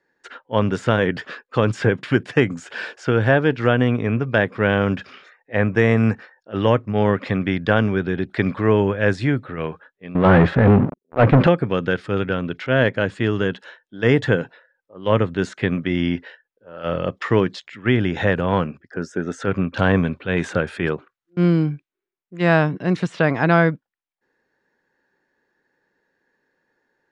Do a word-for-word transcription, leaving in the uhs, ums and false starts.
on the side concept with things. So have it running in the background, and then a lot more can be done with it. It can grow as you grow in life. And I can talk about that further down the track. I feel that later, a lot of this can be uh, approached really head on because there's a certain time and place, I feel. Mm. Yeah, interesting. I know